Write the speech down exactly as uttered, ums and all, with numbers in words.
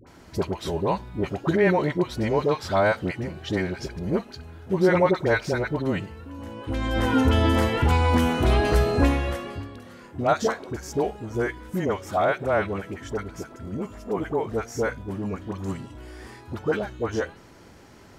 Теплых сода, върху крема и подснимат от траят петдесет минут, озирoma да хлеб се не подвои. Naše testo zdaj fino vsaja, traja do nekih štirideset minut, toliko, da se voljumen podvoji. Tukaj pa že